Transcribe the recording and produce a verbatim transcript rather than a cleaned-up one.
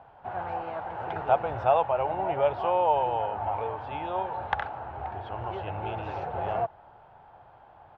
Está pensado para un universo más reducido, que son los cien mil estudiantes.